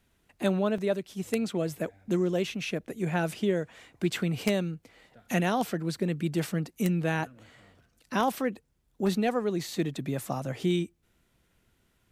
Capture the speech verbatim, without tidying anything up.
And one of the other key things was that the relationship that you have here between him and Alfred was going to be different in that Alfred was never really suited to be a father. He